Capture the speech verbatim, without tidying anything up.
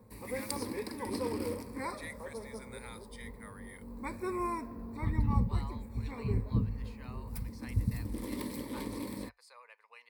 Jake Christie's in the house. Jake, how are you? Well, I'm loving the show. I'm excited that we did this episode. I've been waiting